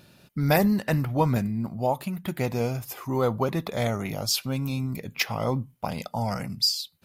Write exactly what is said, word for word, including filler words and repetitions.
Men and women walking together through a wooded area swinging a child by arms.